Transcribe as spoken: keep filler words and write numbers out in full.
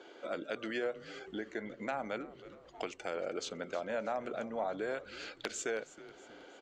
الأدوية، لكن نعمل، قلتها السومين دانية، نعمل أنه على إرساء